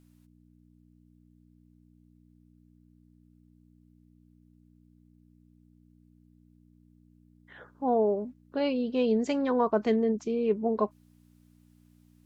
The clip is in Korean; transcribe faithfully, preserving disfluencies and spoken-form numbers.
어, 왜 이게 인생 영화가 됐는지 뭔가